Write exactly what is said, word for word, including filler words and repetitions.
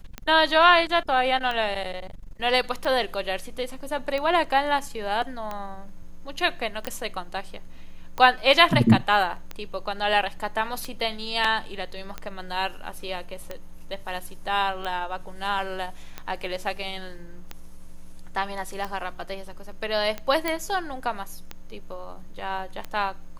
No, yo a ella todavía no le, no le he puesto del collarcito y esas cosas, pero igual acá en la ciudad no... Mucho que no que se contagia. Cuando, ella es rescatada, tipo, cuando la rescatamos sí tenía y la tuvimos que mandar así a que se desparasitarla, vacunarla, a que le saquen también así las garrapatas y esas cosas. Pero después de eso nunca más, tipo, ya, ya está